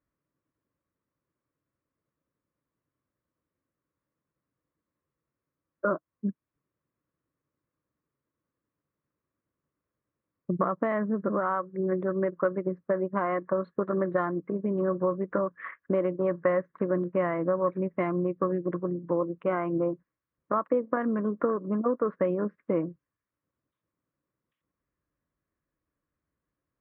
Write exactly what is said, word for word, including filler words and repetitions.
अ, बाप ऐसे तो आपने जो मेरे को अभी रिश्ता दिखाया था उसको तो मैं जानती भी नहीं हूँ, वो भी तो मेरे लिए बेस्ट ही बन के आएगा, वो अपनी फैमिली को भी बिल्कुल बोल के आएँगे। तो आप एक बार मिल तो मिलो तो सही उससे।